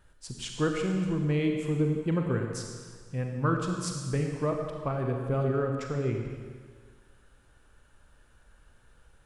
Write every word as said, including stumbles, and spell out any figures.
Subscriptions were made for the immigrants and merchants bankrupt by the failure of trade.